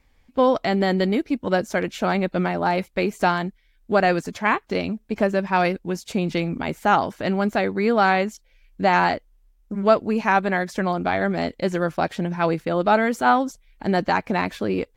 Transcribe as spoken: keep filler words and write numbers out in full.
people. And then the new people that started showing up in my life based on what I was attracting because of how I was changing myself. And once I realized that what we have in our external environment is a reflection of how we feel about ourselves, and that that can actually